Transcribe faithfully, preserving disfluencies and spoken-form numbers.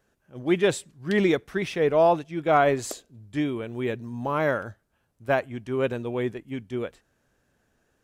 We just really appreciate all that you guys do, and we admire that you do it and the way that you do it.